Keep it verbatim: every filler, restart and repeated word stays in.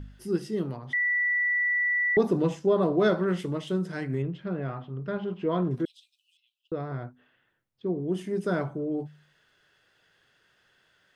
自信嘛。我怎么说呢？我也不是什么身材匀称呀什么，但是只要你对热爱，就无需在乎